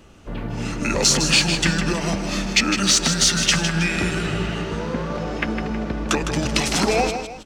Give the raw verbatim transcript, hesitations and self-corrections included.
Я слышу тебя через тысячу миль, как будто фронт.